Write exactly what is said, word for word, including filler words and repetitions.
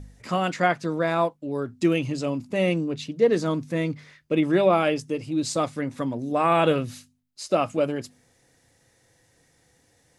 contractor route or doing his own thing, which he did his own thing, but he realized that he was suffering from a lot of stuff, whether it's